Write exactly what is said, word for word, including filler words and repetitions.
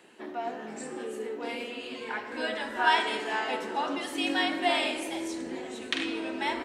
But this is the way I couldn't fight it. I hope you see my face.